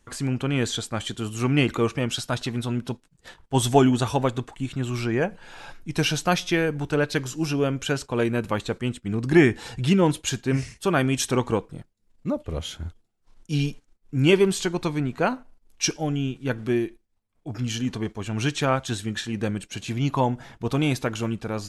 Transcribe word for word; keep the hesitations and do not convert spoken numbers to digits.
maksimum to nie jest szesnaście, to jest dużo mniej, tylko już miałem szesnaście, więc on mi to pozwolił zachować, dopóki ich nie zużyję. I te szesnaście buteleczek zużyłem przez kolejne dwadzieścia pięć minut gry, ginąc przy tym co najmniej czterokrotnie. No proszę. I nie wiem, z czego to wynika, czy oni jakby obniżyli tobie poziom życia, czy zwiększyli damage przeciwnikom, bo to nie jest tak, że oni teraz